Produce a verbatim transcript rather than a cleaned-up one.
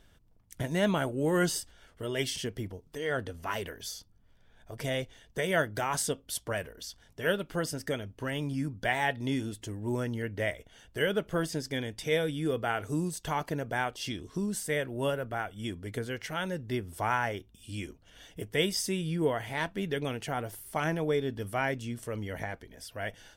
And then my worst relationship people, they are dividers. Okay, they are gossip spreaders. They're the person that's going to bring you bad news to ruin your day. They're the person that's going to tell you about who's talking about you, who said what about you, because they're trying to divide you. If they see you are happy, they're going to try to find a way to divide you from your happiness, right?